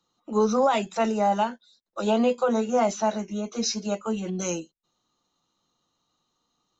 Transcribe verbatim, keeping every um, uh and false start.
Gudua itzali ahala, oihaneko legea ezarri diete Siriako jendeei.